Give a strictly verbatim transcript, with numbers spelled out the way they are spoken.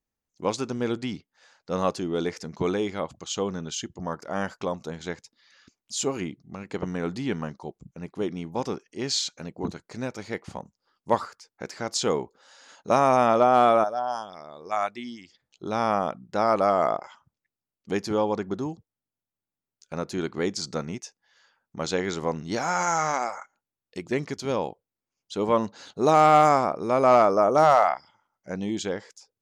Was dit een melodie? Dan had u wellicht een collega of persoon in de supermarkt aangeklampt en gezegd: sorry, maar ik heb een melodie in mijn kop en ik weet niet wat het is en ik word er knettergek van. Wacht, het gaat zo. La la la la la die la da da. Weet u wel wat ik bedoel? En natuurlijk weten ze dat niet, maar zeggen ze van ja, ik denk het wel. Zo van la la la la la. En u zegt